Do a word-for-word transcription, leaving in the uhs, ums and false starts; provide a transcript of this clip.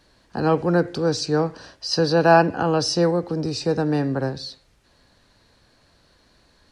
en alguna actuació cesaran en la seua condició de membres.